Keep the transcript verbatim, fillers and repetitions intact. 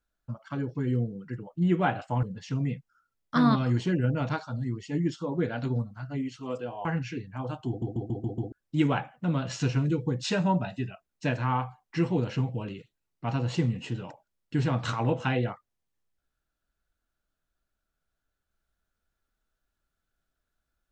那么他就会用这种意外的方式你的生命。那么有些人呢，他可能有些预测未来的功能，他可以预测掉发生的事情，然后他躲躲躲躲躲躲意外，那么死神就会千方百计的在他之后的生活里把他的性命取走，就像塔罗牌一样。